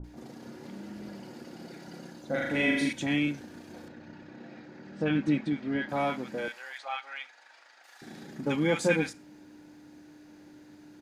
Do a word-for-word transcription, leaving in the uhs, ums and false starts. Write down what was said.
Got K M C chain, seventeen two rear cog with the Durex lock ring. The wheel set is